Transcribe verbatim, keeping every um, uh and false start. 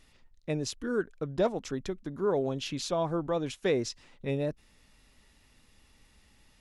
And the spirit of deviltry took the girl when she saw her brother's face, and at